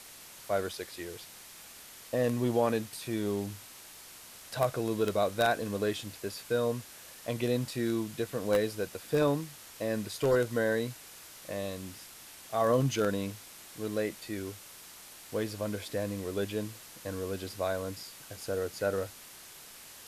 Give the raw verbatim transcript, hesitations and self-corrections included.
five or six years. And we wanted to talk a little bit about that in relation to this film and get into different ways that the film and the story of Mary and our own journey relate to ways of understanding religion and religious violence, et cetera, et cetera.